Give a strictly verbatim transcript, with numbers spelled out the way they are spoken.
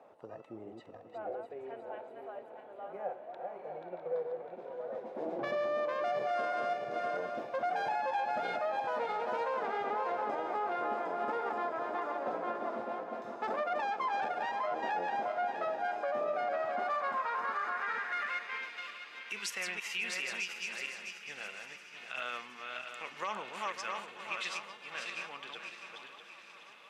for that community. It was their enthusiasm, you know. Um, uh, Ronald, for example, he just, you know, he wanted to